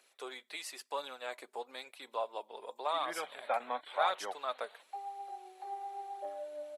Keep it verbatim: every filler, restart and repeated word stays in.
ktorý ty si splnil nejaké podmienky, bla bla bla bla bla, hráč tu na tak.